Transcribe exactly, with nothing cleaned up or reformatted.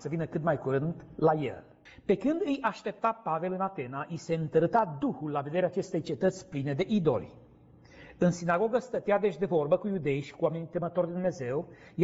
să vină cât mai curând la el. Pe când îi aștepta Pavel în Atena, îi se întărâta Duhul la vederea acestei cetăți pline de idoli. În sinagogă stătea deci de vorbă cu iudei și cu oamenii temători de Dumnezeu,